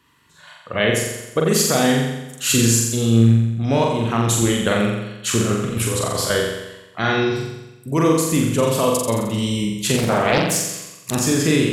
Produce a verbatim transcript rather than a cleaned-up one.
right? But this time she's in more in harm's way than she would have been if she was outside. And good old Steve jumps out of the chamber, right, and says, hey,